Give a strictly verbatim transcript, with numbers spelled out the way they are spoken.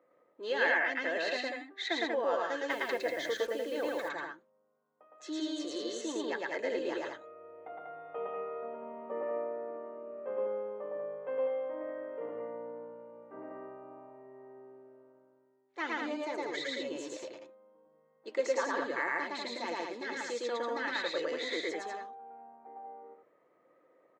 尼尔安德森胜过黑暗这本书的第六章，积极信仰的力量。大约在五十年前，一个小女儿诞生在纳西州纳什维市郊。